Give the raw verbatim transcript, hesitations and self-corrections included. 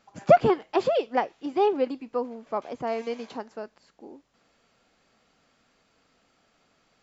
still can actually like is there really people who from S I M then they transfer to school